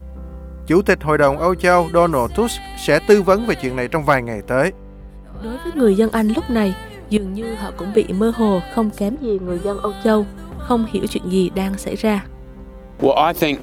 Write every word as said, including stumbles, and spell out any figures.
Chủ tịch Hội đồng Âu Châu Donald Tusk sẽ tư vấn về chuyện này trong vài ngày tới. Đối với người dân Anh lúc này, dường như họ cũng bị mơ hồ không kém gì người dân Âu Châu, không hiểu chuyện gì đang xảy ra.